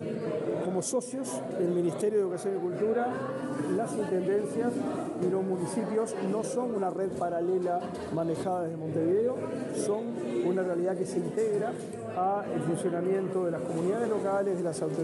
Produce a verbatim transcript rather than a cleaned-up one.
Como socios, el Ministerio de Educación y Cultura, las intendencias y los municipios no son una red paralela manejada desde Montevideo, son una realidad que se integra al funcionamiento de las comunidades locales, de las autoridades.